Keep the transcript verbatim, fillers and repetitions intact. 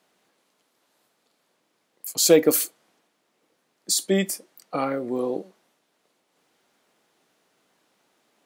For sake of speed, I will